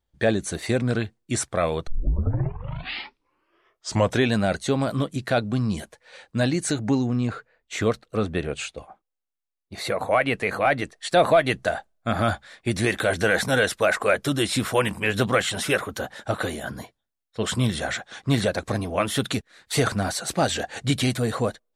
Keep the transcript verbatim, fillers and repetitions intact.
Пялятся фермеры и справа. Смотрели на Артема, но и как бы нет. На лицах было у них черт разберет что. И все ходит и ходит. Что ходит-то? Ага, и дверь каждый раз нараспашку, оттуда сифонит, между прочим, сверху-то окаянный. Слушай, нельзя же, нельзя так про него, он все-таки всех нас спас же, детей твоих вот.